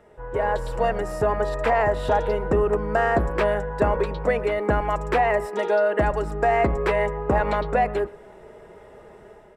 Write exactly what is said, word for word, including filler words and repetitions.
Yeah, I swim in so much cash, I can do the math, man. Don't be bringing on my past, nigga, that was back then. Had my back